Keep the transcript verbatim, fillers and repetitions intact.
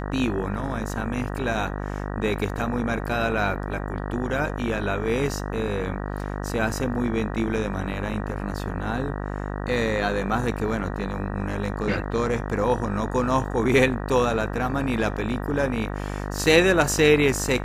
atractivo, ¿no? Esa mezcla de que está muy marcada la, la cultura y a la vez eh, se hace muy vendible de manera internacional. Eh, además de que, bueno, tiene un, un elenco de actores, pero ojo, no conozco bien toda la trama ni la película, ni sé de la serie, sé